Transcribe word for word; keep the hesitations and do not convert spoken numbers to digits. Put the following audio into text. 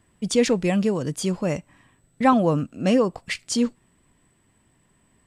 去接受别人给我的机会，让我没有机会